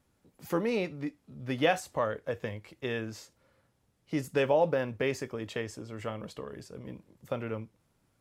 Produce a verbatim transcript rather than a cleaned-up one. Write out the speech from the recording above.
for me, the, the yes part, I think, is he's they've all been basically chases or genre stories. I mean, Thunderdome